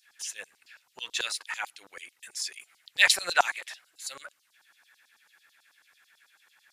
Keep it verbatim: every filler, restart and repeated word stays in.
And we'll just have to wait and see. Next on the docket, some